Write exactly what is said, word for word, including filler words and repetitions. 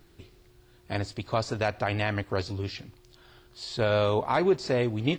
And it's because of that dynamic resolution. So I would say we need